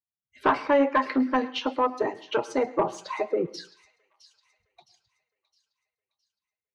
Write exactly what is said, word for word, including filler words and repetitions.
Efallai y gallwn gael trafodaeth dros e-bost hefyd.